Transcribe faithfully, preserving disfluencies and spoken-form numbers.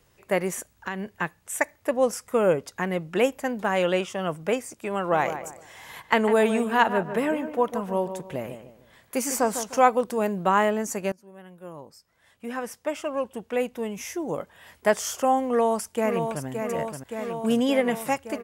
that is an unacceptable scourge and a blatant violation of basic human rights, and, and where you have a very important role to play. This is a struggle to end violence against women and girls. You have a special role to play to ensure that strong laws get implemented. We need an effective